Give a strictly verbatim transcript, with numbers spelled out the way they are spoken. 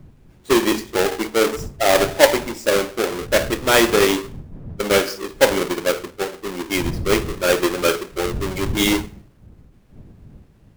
to this talk because uh, the topic is so important. In fact, it may be the most, it's probably going to be the most important thing you hear this week. It may be the most important thing you hear